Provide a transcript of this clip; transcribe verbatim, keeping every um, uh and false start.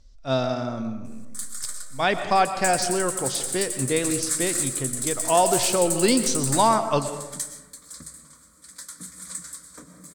um, my podcast, Lyrical Spit and Daily Spit. You can get all the show links as long as